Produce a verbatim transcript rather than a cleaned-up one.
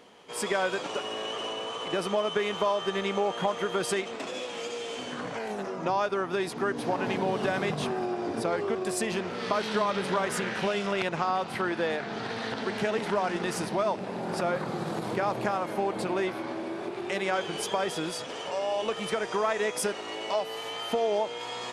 To go that he doesn't want to be involved in any more controversy. Neither of these groups want any more damage. So good decision. Both drivers racing cleanly and hard through there. Rick Kelly's right in this as well. So Garth can't afford to leave any open spaces. Oh, look, he's got a great exit off four.